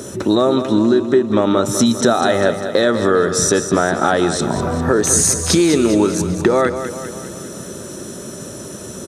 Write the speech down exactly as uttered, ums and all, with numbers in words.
plump-lipped mamacita I have ever set my eyes on. Her skin was dark